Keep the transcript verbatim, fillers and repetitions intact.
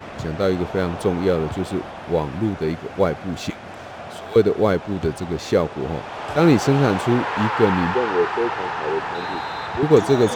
讲到一个非常重要的，就是网络的一个外部性。所谓的外部的这个效果，当你生产出一个你认为非常好的产品，如果这个